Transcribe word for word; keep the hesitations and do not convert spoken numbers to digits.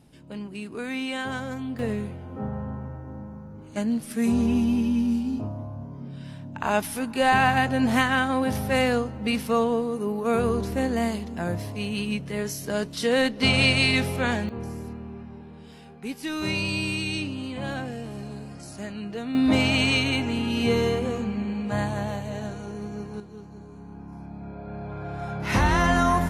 When we were younger and free, I've forgotten how it felt before the world fell at our feet. There's such a difference between us and a million miles. Hello